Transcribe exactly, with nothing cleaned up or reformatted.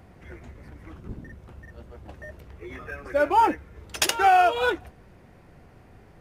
Stand by! Go!